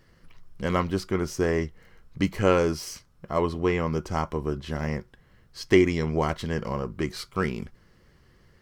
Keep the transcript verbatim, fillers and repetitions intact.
And I'm just going to say, because I was way on the top of a giant stadium watching it on a big screen.